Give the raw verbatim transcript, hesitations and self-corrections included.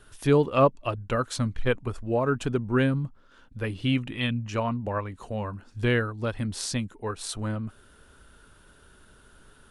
filled up a darksome pit with water to the brim. They heaved in John Barleycorn, there let him sink or swim.